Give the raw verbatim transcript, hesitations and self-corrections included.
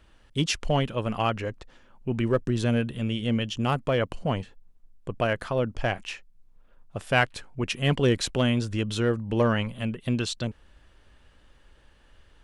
Each point of an object will be represented in the image not by a point, but by a colored patch, a fact which amply explains the observed blurring and indistinct